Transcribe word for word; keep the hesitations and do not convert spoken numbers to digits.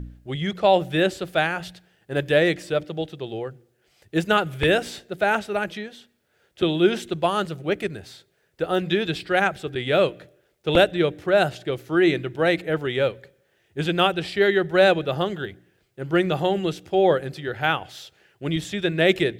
Will you call this a fast and a day acceptable to the Lord? Is not this the fast that I choose? To loose the bonds of wickedness, to undo the straps of the yoke, to let the oppressed go free, and to break every yoke. Is it not to share your bread with the hungry, and bring the homeless poor into your house? When you see the naked,